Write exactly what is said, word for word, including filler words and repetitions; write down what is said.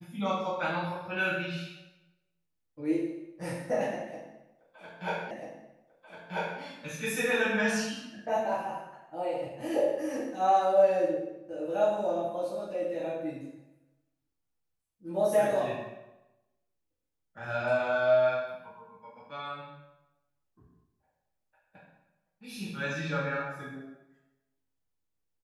philanthrope, un entrepreneur riche. Est-ce que c'est Elon Musk? Ah ouais, d bravo, hein, franchement, tu as été rapide. Bon, c'est à toi. OK. Euh, pa pa pa pa pa pam. Vas-y, j'en ai un, c'est bon.